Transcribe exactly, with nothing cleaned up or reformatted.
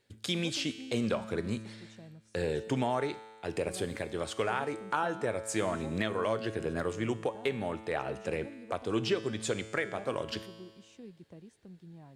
chimici e endocrini, eh, tumori, alterazioni cardiovascolari, alterazioni neurologiche del neurosviluppo e molte altre patologie o condizioni prepatologiche.